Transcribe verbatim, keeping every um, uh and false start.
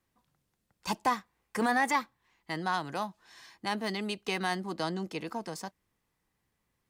됐다, 그만하자 라는 마음으로 남편을 밉게만 보던 눈길을 걷어서